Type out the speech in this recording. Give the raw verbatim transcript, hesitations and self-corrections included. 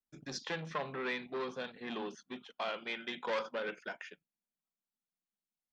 distant from the rainbows and halos which are mainly caused by reflection.